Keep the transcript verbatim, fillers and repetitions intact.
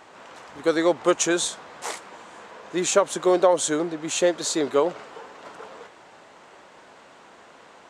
We've got the old butchers. These shops are going down soon. They'd be ashamed to see them go.